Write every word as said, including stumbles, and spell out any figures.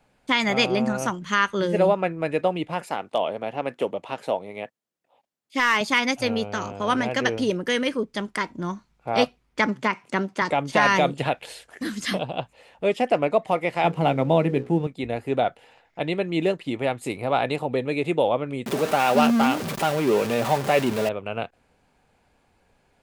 ใช่ณเดชน์เล่นทั้งสองภาคเลยแสดงว่ามันมันจะต้องมีภาคสามต่อใช่ไหมถ้ามันจบแบบภาคสองอย่างเงี้ยใช่ใช่น่าเอจะมีต่อเพราะว่ามันก็แบน่าดูบผีมันก็ยังไม่ถูกจำกัดเนาะเอ๊ะครับจำกัดกำจัดใช่ กำจัดกำจัด กำจัด เออใช่แต่มันก็พล็อตคล้ายๆ Paranormal ที่เป็นพูดเมื่อกี้นะคือแบบอันนี้มันมีเรื่องผีพยายามสิงใช่ป่ะอันนี้ของเบนเมื่อกี้ที่บอกว่ามันมีตุ๊กตาว่าอือหือ ตั้งตั้งไว้อยู่ในห้องใต้ดินอะไรแบบนั้นอะ